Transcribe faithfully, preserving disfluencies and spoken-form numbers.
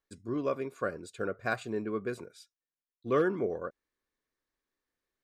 brew-loving friends turn a passion into a business. Learn more